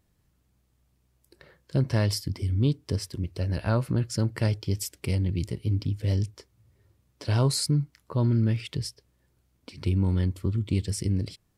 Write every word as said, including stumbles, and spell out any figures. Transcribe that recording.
Dann teilst du dir mit, dass du mit deiner Aufmerksamkeit jetzt gerne wieder in die Welt draußen kommen möchtest. In dem Moment, wo du dir das innerlich